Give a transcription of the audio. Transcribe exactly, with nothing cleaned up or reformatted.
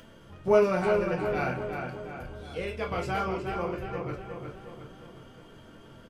puedo dejar de mencionar el que ha pasado últimamente